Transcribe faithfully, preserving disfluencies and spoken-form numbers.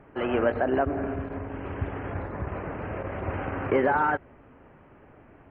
अलैहि वसल्लम इज़ा